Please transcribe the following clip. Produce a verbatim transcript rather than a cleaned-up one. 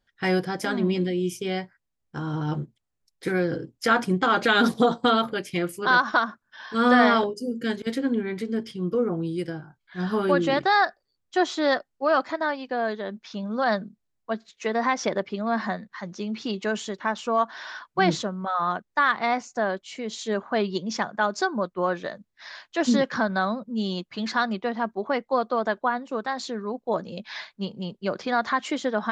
还有他家里面的一些啊、呃就是家庭大战和前夫的啊哈，啊，对。我就感觉这个女人真的挺不容易的。然后也我觉得就是我有看到一个人评论，我觉得他写的评论很很精辟，就是他说为嗯什么大 S 的去世会影响到这么多人，就是嗯可能你平常你对他不会过多的关注，但是如果你你你有听到他去世的话，